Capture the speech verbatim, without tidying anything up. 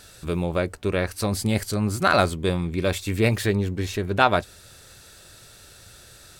wymówek, które chcąc nie chcąc znalazłbym w ilości większej niż by się wydawać.